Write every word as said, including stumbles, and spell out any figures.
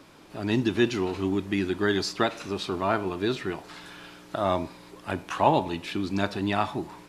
an individual who would be the greatest threat to the survival of Israel, um, I'd probably choose Netanyahu.